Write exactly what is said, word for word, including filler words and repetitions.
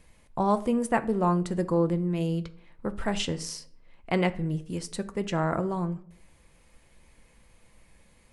All things that belonged to the Golden Maid were precious, and Epimetheus took the jar along.